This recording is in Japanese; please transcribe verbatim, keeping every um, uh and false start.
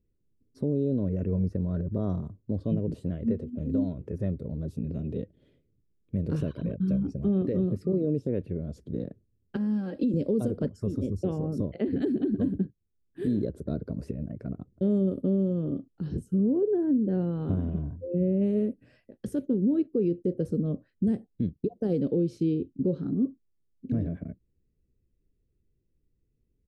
そういうのをやるお店もあれば、もうそんなことしないで適当にドーンって全部同じ値段でめんどくさいからやっちゃうお店もあって、でそういうお店が自分は好きで。ああ、いいね、大雑把にね。そうそうそうそうそう。いいやつがあるかもしれないから。うんうん。あ、そうなんだ。へえ。さっきもう一個言ってた、その、な、うん、屋台の美味しいご飯。はいはいはい。